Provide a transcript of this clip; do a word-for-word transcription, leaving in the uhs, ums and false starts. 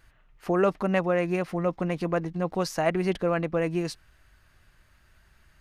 Follow up करने पड़ेगी। Follow up करने के बाद इतनों को साइट विजिट करवानी पड़ेगी।